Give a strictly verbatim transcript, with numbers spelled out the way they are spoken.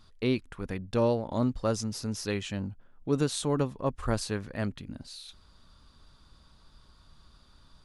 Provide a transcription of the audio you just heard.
ached with a dull, unpleasant sensation, with a sort of oppressive emptiness.